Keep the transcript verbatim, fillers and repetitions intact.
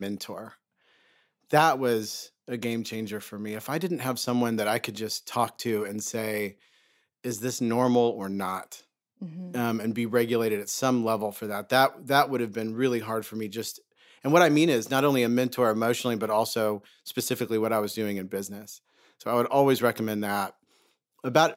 mentor. That was a game changer for me. If I didn't have someone that I could just talk to and say, is this normal or not? Mm-hmm. Um, and be regulated at some level for that. That that would have been really hard for me. Just and what I mean is not only a mentor emotionally, but also specifically what I was doing in business. So I would always recommend that. About